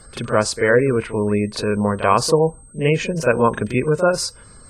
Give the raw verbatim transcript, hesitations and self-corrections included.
to prosperity, which will lead to more docile nations that won't compete with us.